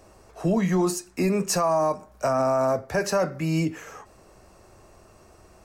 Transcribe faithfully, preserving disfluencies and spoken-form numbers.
Huius inter uh, Peterby